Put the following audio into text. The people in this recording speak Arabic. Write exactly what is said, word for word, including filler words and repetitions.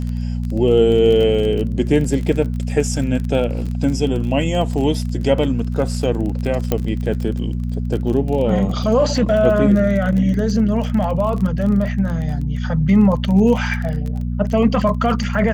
وبتنزل كده بتحس ان انت بتنزل المية في وسط جبل متكسر وبتاع، فكانت التجربة خلاص يبقى خطيرة. يعني لازم نروح مع بعض ما دام احنا يعني حابين مطروح، يعني حتى لو انت فكرت في حاجة